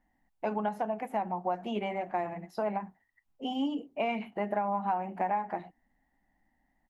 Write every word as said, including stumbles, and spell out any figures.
en una zona que se llama Guatire, de acá de Venezuela, y este, trabajaba en Caracas.